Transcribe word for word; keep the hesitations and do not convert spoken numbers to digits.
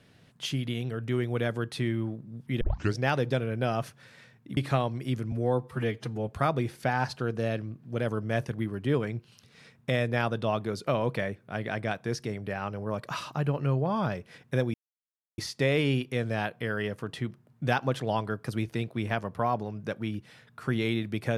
cheating or doing whatever to, you know, because now they've done it enough, become even more predictable, probably faster than whatever method we were doing. And now the dog goes, oh, okay, I, I got this game down. And we're like, oh, I don't know why. And then we stay in that area for too that much longer because we think we have a problem that we created because